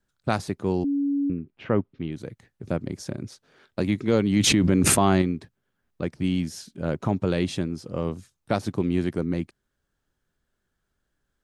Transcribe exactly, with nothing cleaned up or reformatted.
classical trope music, if that makes sense. Like you can go on YouTube and find like these uh, compilations of classical music that make